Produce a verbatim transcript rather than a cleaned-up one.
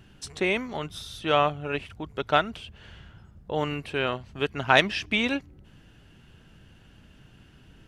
System, uns ja recht gut bekannt. Und ja, wird ein Heimspiel.